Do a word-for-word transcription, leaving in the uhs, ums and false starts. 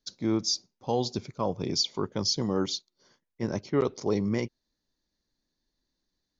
These goods pose difficulties for consumers in accurately making